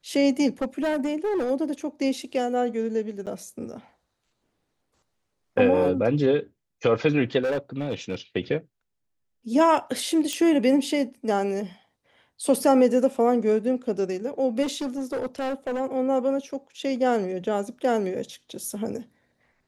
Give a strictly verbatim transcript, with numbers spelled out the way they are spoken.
Şey değil, popüler değildi ama orada da çok değişik yerler görülebilir aslında. Ama Ee, bence Körfez ülkeleri hakkında ne düşünüyorsun peki? ya şimdi şöyle benim şey yani sosyal medyada falan gördüğüm kadarıyla o beş yıldızlı otel falan onlar bana çok şey gelmiyor, cazip gelmiyor açıkçası hani.